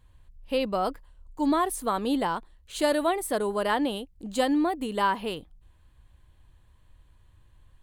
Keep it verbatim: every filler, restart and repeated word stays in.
हे बघ, कुमारस्वामीला शरवणसरोवराने जन्म दिला आहे.